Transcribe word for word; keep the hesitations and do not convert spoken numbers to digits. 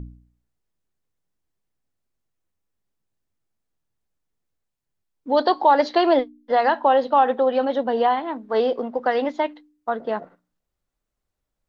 वो तो कॉलेज का ही मिल जाएगा, कॉलेज का ऑडिटोरियम में जो भैया है वही उनको करेंगे सेट। और क्या।